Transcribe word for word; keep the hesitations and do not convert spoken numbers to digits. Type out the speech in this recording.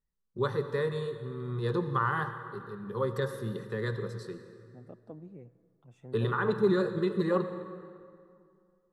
واحد تاني مم، يا دوب معاه اللي هو يكفي احتياجاته الاساسيه. ما ده الطبيعي عشان اللي ده. معاه مية مليار مية مليار